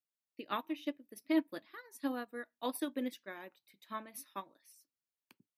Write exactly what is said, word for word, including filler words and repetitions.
The authorship of this pamphlet has, however, also been ascribed to Thomas Hollis.